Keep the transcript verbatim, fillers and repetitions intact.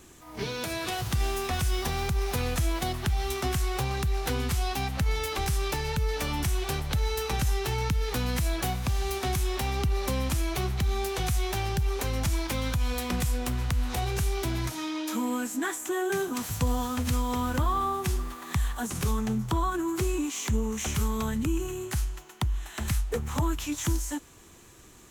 Знесли фонаром, а з дзвоном понурі, що шані, де поки чуться